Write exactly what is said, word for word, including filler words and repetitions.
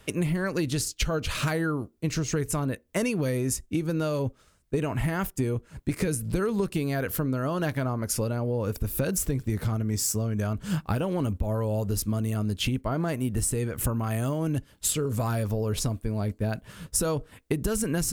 inherently just charge higher interest rates on it anyways, even though they don't have to, because they're looking at it from their own economic slowdown. Well, if the feds think the economy is slowing down, I don't want to borrow all this money on the cheap. I might need to save it for my own survival or something like that. So it doesn't necessarily